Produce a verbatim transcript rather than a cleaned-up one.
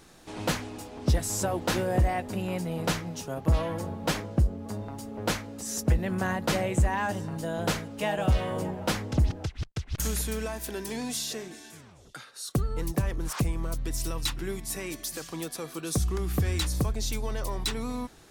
Just so good at being in trouble, spending my days out in the ghetto. Cruise through life in a new shape. Indictments came, my bitch loves blue tape. Step on your toe for the screw face. Fucking she want it on blue.